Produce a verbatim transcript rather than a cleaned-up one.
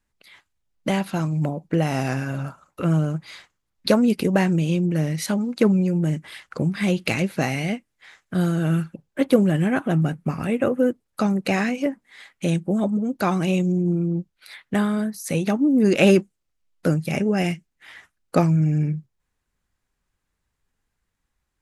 Đa phần một là, ờ, giống như kiểu ba mẹ em là sống chung nhưng mà cũng hay cãi vã. Ờ, nói chung là nó rất là mệt mỏi đối với con cái á. Thì em cũng không muốn con em nó sẽ giống như em từng trải qua. Còn